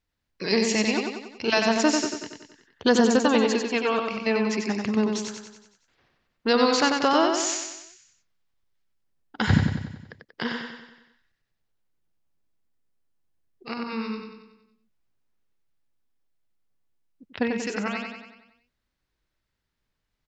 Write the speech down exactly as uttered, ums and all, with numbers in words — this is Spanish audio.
¿En serio? Las salsas, la salsa también es un género, género musical que me gusta. No me gustan todas. Mm, Prince Roy.